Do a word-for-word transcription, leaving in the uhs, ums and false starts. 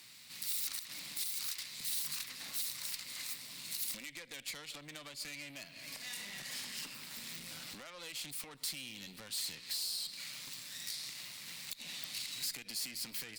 When you get there, church, let me know by saying amen. Amen. Revelation fourteen and verse six. It's good to see some faces.